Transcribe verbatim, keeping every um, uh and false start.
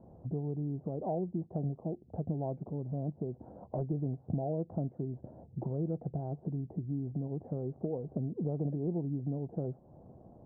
abilities, right? All of these technical, technological advances are giving smaller countries greater capacity to use military force, and they're going to be able to use military